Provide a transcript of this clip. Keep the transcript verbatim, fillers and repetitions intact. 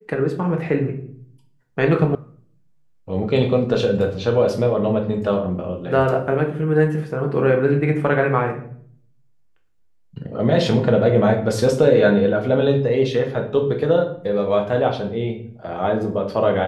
كان اسمه احمد حلمي، مع انه كان. هو ممكن يكون تش... ده تشابه اسماء، ولا هما اتنين توأم بقى، ولا لا ايه؟ لا، خلي بالك الفيلم ده هينزل في سينمات قريب، لازم تيجي تتفرج عليه معايا. ماشي، ممكن ابقى اجي معاك، بس يا اسطى يعني الافلام اللي انت ايه شايفها التوب كده يبقى ابعتها لي، عشان ايه عايز ابقى اتفرج